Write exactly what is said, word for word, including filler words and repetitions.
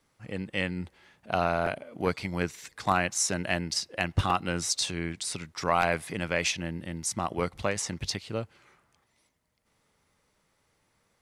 in in uh, working with clients and, and, and partners to sort of drive innovation in, in smart workplace in particular?